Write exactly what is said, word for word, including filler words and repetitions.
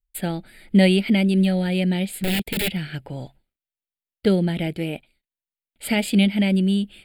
너희 하나님 여호와의 말씀을 들으라 하고 또 말하되 사시는 하나님이